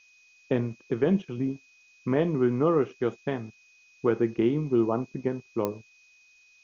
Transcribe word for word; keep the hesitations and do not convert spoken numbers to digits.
And eventually, men will nourish your sense, where the game will once again flourish.